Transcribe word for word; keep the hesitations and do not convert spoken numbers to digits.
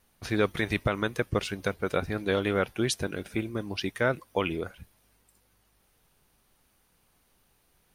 Conocido principalmente por su interpretación de Oliver Twist en el filme musical "Oliver!